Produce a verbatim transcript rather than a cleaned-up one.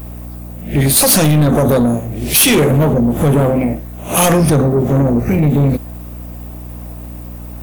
ဒီဆက်ဆံရေးနဲ့ပတ်သက်လာရှိတယ်တော့မခေါ်ကြဘူးနဲ့အားလုံးကျွန်တော်တို့ကတော့ပြင်နေတယ်